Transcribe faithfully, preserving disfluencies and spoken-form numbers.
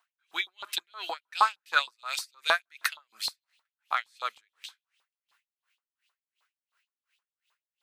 We want to know what God tells us, so that becomes our subject.